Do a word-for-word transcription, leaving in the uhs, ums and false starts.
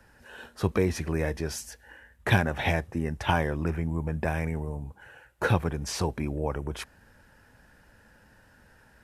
So basically, I just kind of had the entire living room and dining room covered in soapy water, which